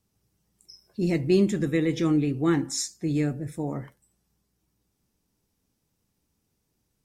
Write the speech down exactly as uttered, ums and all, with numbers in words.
He had been to the village only once the year before.